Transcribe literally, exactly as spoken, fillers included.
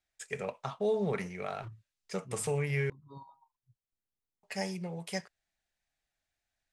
ですけど、アホウモリは、ちょっとなるそういうほど。会のお客